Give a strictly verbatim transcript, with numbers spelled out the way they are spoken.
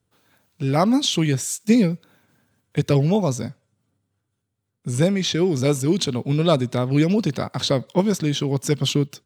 למה שהוא יסתיר את ההומור הזה? זה מי שהוא, זה הזהות שלו, הוא נולד איתה והוא ימות איתה. עכשיו, obviously שהוא רוצה פשוט